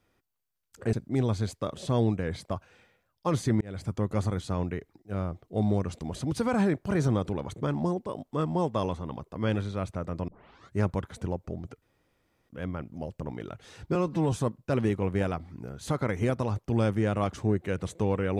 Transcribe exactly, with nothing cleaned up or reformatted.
millaisista soundeista Anssin mielestä tuo kasarisoundi ää, on muodostumassa. Mutta se verran hei, pari sanaa tulevasta. Mä en malta, mä en malta olla sanomatta. Mä en säästää tämän ton ihan podcastin loppuun, mutta en mä malttanut millään. Meillä on tulossa tällä viikolla vielä Sakari Hietala tulee vieraaksi, huikeita storia,